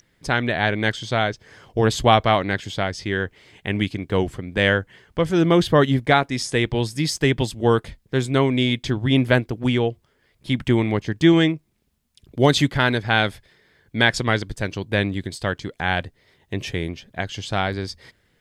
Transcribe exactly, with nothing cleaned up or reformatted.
time to add an exercise or to swap out an exercise here, and we can go from there. But for the most part, you've got these staples. These staples work. There's no need to reinvent the wheel. Keep doing what you're doing. Once you kind of have maximized the potential, then you can start to add and change exercises.